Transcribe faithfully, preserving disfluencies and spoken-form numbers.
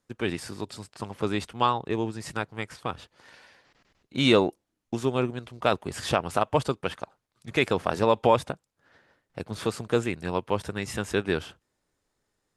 Depois disso, os outros estão a fazer isto mal, eu vou-vos ensinar como é que se faz. E ele usou um argumento um bocado com isso, que chama-se a aposta de Pascal. E o que é que ele faz? Ele aposta, é como se fosse um casino, ele aposta na existência de Deus.